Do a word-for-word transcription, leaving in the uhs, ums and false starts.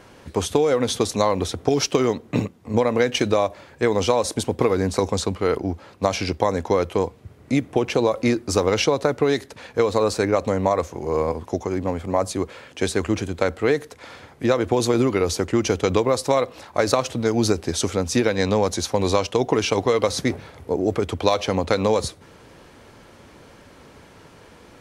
Postoje, one su naravno da se poštuju. Moram reći da, evo, nažalost, mi smo prva jedinica lokalne samouprave u našoj županiji koja je to i počela i završila taj projekt. Evo, sada se je grad Novi Marof, koliko imam informaciju, će se uključiti u taj projekt. Ja bih pozvao i druge da se uključe, to je dobra stvar, a i zašto ne uzeti sufinanciranje novac iz Fonda zaštite okoliša u kojega svi opet uplaćamo taj novac.